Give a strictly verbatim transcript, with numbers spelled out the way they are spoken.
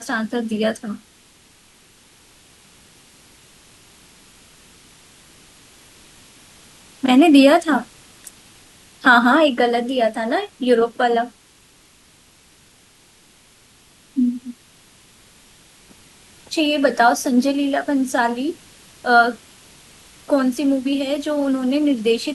Answer दिया था। मैंने दिया था। हाँ हाँ, एक गलत दिया था ना, यूरोप वाला। हम्म। अच्छा ये बताओ, संजय लीला भंसाली अ, कौन सी मूवी है जो उन्होंने निर्देशित